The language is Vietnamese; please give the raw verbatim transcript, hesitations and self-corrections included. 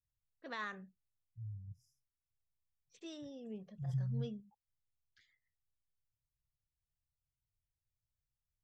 Cái bàn. Thì mình thật là thông minh.